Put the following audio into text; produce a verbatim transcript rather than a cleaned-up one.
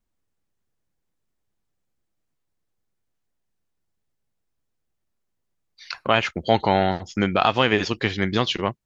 Ouais, je comprends quand... même- bah, avant, il y avait des trucs que j'aimais bien, tu vois.